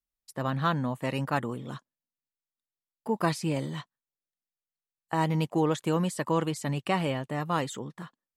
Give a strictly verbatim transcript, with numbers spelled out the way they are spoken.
stavan Hannoverin kaduilla. Kuka siellä? Ääneni kuulosti omissa korvissani käheältä ja vaisulta.